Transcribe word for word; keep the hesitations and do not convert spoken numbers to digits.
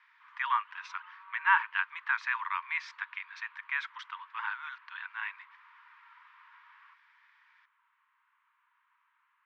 tilanteessa me nähdään, että mitä seuraa mistäkin ja sitten keskustelut vähän yltyy ja näin, niin